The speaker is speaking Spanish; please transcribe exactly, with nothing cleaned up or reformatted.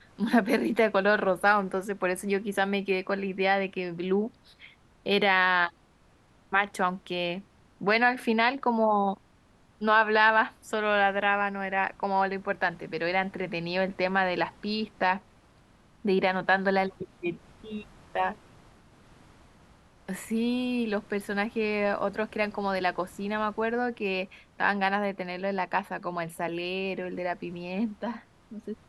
una perrita de color rosado, entonces por eso yo quizás me quedé con la idea de que Blue era macho, aunque bueno, al final como no hablaba, solo ladraba, no era como lo importante, pero era entretenido el tema de las pistas, de ir anotando la libretita. Sí, los personajes, otros que eran como de la cocina, me acuerdo, que daban ganas de tenerlo en la casa, como el salero, el de la pimienta. No sé.